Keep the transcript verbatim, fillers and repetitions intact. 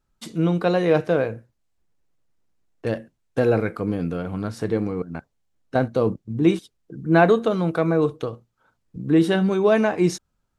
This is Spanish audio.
Nunca la llegaste a ver. Te, te la recomiendo, es una serie muy buena. Tanto Bleach, Naruto nunca me gustó. Bleach es muy buena y